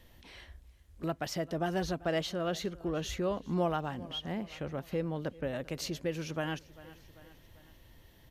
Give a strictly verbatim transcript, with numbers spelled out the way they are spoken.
La pesseta va desaparèixer de la circulació molt abans. Eh? Això es va fer molt de... Aquests sis mesos van...